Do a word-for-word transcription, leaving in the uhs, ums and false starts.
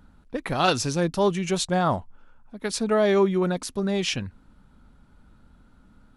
Because, as I told you just now, I consider I owe you an explanation.